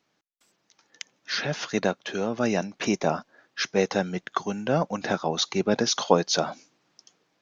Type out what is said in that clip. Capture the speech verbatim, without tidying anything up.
Chefredakteur war Jan Peter, später Mitgründer und Herausgeber des Kreuzer.